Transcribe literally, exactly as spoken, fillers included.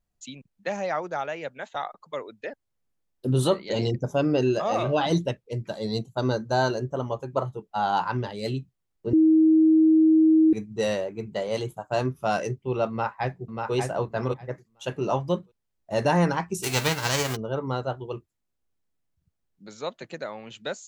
س ده هيعود عليا بنفع اكبر قدام. بالظبط، يعني يعني انت فاهم ال- اللي اه هو عيلتك، انت يعني انت فاهم ده، انت لما تكبر هتبقى عم عيالي وجد جد عيالي، فاهم؟ فانتوا لما حياتكم كويسه او تعملوا الحاجات بشكل افضل، آه، ده هينعكس ايجابيا عليا من غير ما تاخدوا بالكم. بالظبط كده، او مش بس